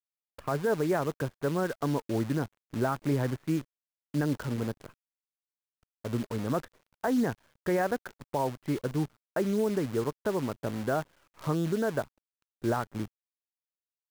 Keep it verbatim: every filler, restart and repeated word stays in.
ꯊꯥꯖꯕ ꯌꯥꯕ ꯀꯁꯇꯃꯔ ꯑꯃ ꯑꯣꯏꯗꯨꯅ ꯂꯥꯛꯂꯤ ꯍꯥꯏꯕꯁꯤ ꯅꯪ ꯈꯪꯕ ꯅꯠꯇ꯭ꯔꯥ? ꯑꯗꯨꯝ ꯑꯣꯏꯅꯃꯛ, ꯑꯩꯅ ꯀꯌꯥꯔꯛ ꯄꯥꯎ-ꯆꯦ ꯑꯗꯨ ꯑꯩꯉꯣꯟꯗ ꯌꯧꯔꯛꯇꯕ ꯃꯇꯝꯗ ꯍꯪꯗꯨꯅꯗ ꯂꯥꯛꯂꯤ꯫